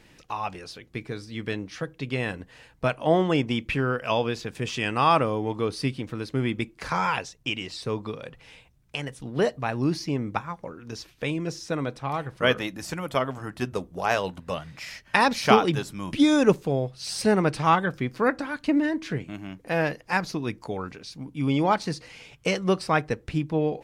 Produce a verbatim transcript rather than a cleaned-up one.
obvious because you've been tricked again. But only the pure Elvis aficionado will go seeking for this movie because it is so good. And it's lit by Lucien Bauer, this famous cinematographer. Right, the, the cinematographer who did The Wild Bunch. Absolutely shot this movie. Beautiful cinematography for a documentary. Mm-hmm. Uh, absolutely gorgeous. When you watch this, it looks like the people